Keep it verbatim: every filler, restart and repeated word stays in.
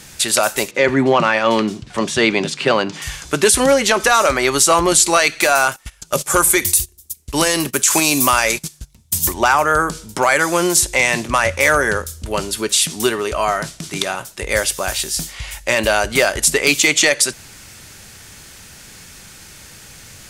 which is I think every one I own from Sabian is killing. But this one really jumped out at me. It was almost like uh, a perfect blend between my louder, brighter ones and my airier ones, which literally are the uh, the air splashes. And uh, yeah, it's the H H X.